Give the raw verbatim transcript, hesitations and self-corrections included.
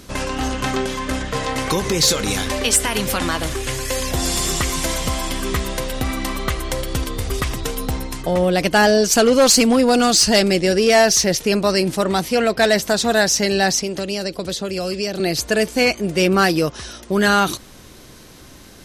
COPE Soria. Estar informado. Hola, ¿qué tal? Saludos y muy buenos eh, mediodías. Es tiempo de información local a estas horas en la sintonía de COPE Soria. Hoy viernes trece de mayo. Una